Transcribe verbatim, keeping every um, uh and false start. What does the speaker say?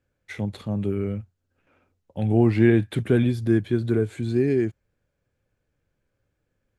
Je suis en train de... En gros, j'ai toute la liste des pièces de la fusée.